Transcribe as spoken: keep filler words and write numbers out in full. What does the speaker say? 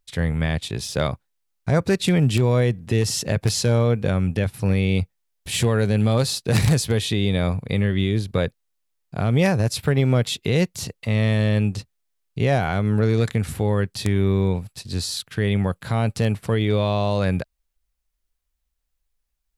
during matches. So I hope that you enjoyed this episode. Um, definitely shorter than most, especially, you know, interviews. But um, yeah, that's pretty much it. And yeah, I'm really looking forward to to just creating more content for you all. And